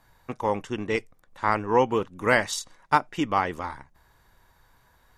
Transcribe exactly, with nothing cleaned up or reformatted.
กองทุนเด็กท่านโรเบิร์ตแกรสอธิบายว่า